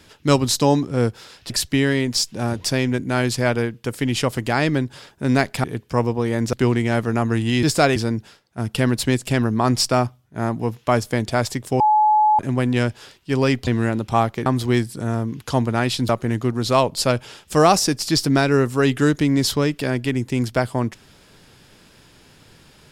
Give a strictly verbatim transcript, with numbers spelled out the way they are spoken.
Melbourne Storm, an experienced uh, team that knows how to, to finish off a game, and, and that it probably ends up building over a number of years. Just that is, and uh, Cameron Smith, Cameron Munster uh, were both fantastic for. And when you you lead team around the park, it comes with um, combinations up in a good result. So for us, it's just a matter of regrouping this week, uh, getting things back on.